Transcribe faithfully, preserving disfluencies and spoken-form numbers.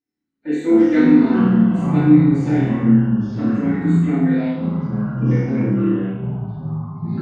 I saw a young man standing on the side, trying to scramble up the wall.